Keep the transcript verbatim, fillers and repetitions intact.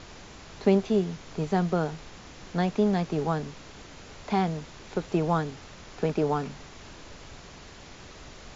twenty December nineteen ninety-one, ten fifty-one twenty-one.